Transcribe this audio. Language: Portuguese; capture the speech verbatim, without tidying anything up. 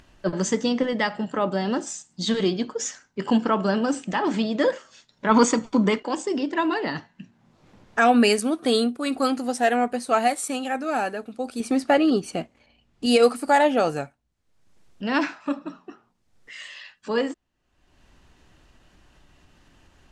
Você tinha que lidar com problemas jurídicos e com problemas da vida para você poder conseguir trabalhar. Ao mesmo tempo, enquanto você era uma pessoa recém-graduada, com pouquíssima experiência. E eu que fui corajosa. Não? Pois